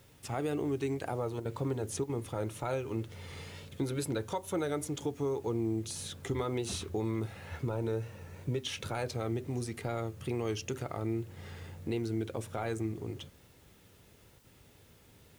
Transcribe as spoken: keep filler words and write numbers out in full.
Fabian unbedingt, aber so in der Kombination mit dem freien Fall. Und ich bin so ein bisschen der Kopf von der ganzen Truppe und kümmere mich um meine Mitstreiter, Mitmusiker, bringe neue Stücke an, nehme sie mit auf Reisen und